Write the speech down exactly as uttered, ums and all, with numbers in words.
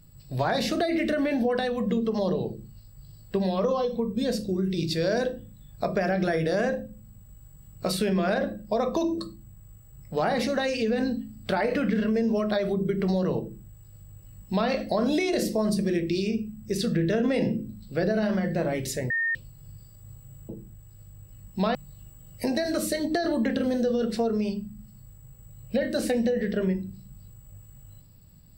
Why should I determine what I would do tomorrow? Tomorrow I could be a school teacher, a paraglider, a swimmer, or a cook. Why should I even try to determine what I would be tomorrow? My only responsibility is to determine whether I am at the right center. My, and then the center would determine the work for me. Let the center determine.